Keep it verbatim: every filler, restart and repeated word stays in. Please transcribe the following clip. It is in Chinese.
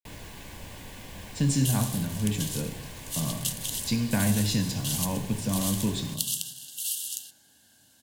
甚至他可能会选择呃惊呆在现场，然后不知道要做什么。